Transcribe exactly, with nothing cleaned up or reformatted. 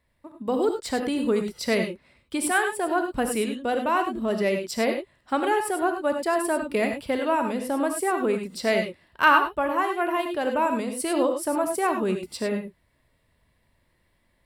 बहुत क्षति होइत छै, किसान सभक फसिल बर्बाद भऽ जाइत छै, हमरा सभक बच्चासभकेँ खेलबामे समस्या होइत छै आ पढ़ाई वढ़ाई करबामे सेहो समस्या होइत छै।